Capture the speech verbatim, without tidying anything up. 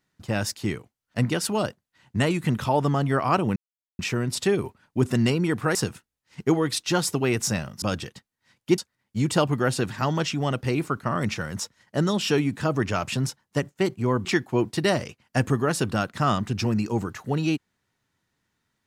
Q. And guess what? Now you can call them on your auto insurance too with the Name Your Price of. It works just the way it sounds. Budget. Get you tell Progressive how much you want to pay for car insurance, and they'll show you coverage options that fit your quote today at progressive dot com to join the over twenty-eight.